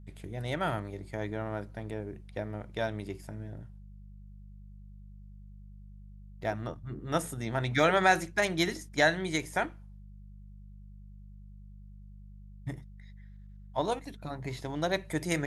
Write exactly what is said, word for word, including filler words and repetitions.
gerekiyor. Yani yememem gerekiyor. Eğer görmemezlikten gel gelme gelmeyeceksem yani. Yani na- nasıl diyeyim? Hani görmemezlikten gelir gelmeyeceksem olabilir kanka işte. Bunlar hep kötü yemek.